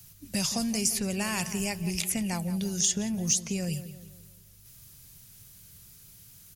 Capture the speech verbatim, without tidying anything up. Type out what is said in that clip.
Bejon deizuela ardiak biltzen lagundu duzuen guztioi.